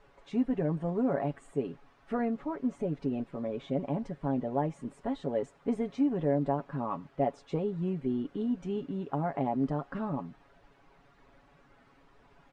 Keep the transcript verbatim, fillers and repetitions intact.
Juvederm Volure X C. For important safety information and to find a licensed specialist, visit Juvederm dot com. That's J U V E D E R M dot com.